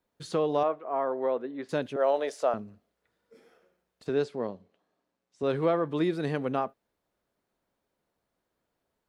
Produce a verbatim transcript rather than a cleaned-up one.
You so loved our world that you sent your only Son to this world, so that whoever believes in him would not